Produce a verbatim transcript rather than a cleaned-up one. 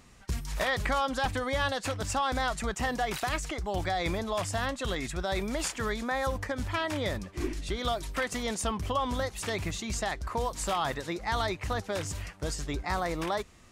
It comes after Rihanna took the time out to attend a basketball game in Los Angeles with a mystery male companion. She looked pretty in some plum lipstick as she sat courtside at the L A Clippers versus the L A Lakers.